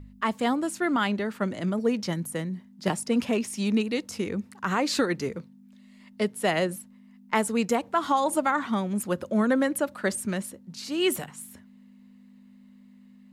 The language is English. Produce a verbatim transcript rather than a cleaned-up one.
I found this reminder from Emily Jensen, just in case you need it too. I sure do. It says, as we deck the halls of our homes with ornaments of Christmas, Jesus